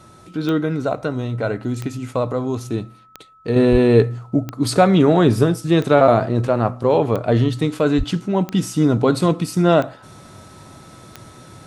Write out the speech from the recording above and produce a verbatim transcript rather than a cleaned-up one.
Precisa organizar também, cara, que eu esqueci de falar pra você. É, o- os caminhões, antes de entrar, entrar na prova, a gente tem que fazer tipo uma piscina. Pode ser uma piscina